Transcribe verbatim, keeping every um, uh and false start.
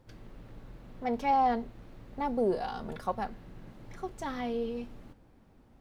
มันแค่น่าเบื่อเหมือนเขาแบบเข้าใจ